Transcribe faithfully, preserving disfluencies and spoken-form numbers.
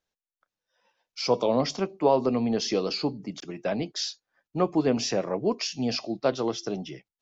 Sota la nostra actual denominació de súbdits britànics, no podem ser rebuts ni escoltats a l'estranger.